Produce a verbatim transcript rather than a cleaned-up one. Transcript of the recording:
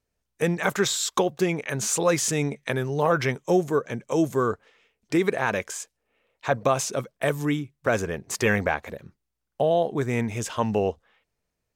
And after sculpting and slicing and enlarging over and over, David Addicks had busts of every president staring back at him, all within his humble